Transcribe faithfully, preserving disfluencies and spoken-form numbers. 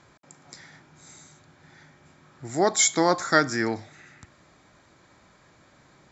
вот что отходил